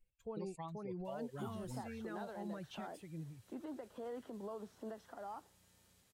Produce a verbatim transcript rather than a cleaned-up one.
twenty twenty-one. You can see now all my checks are going to be. Do you think that Kaylee can blow this index card off?